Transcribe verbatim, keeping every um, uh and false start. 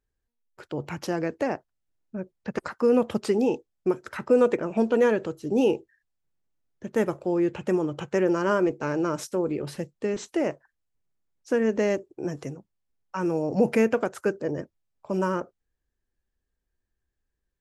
クトを立ち上げて、例えば架空の土地に、まあ、架空のっていうか本当にある土地に、例えばこういう建物を建てるならみたいなストーリーを設定して、それで、なんていうの、あの模型とか作ってね、こんな